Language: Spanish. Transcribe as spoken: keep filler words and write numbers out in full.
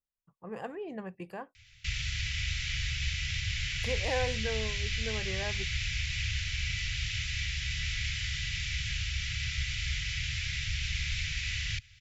A mí, a mí no me pica. ¿Qué? Ay, no, es una variedad de...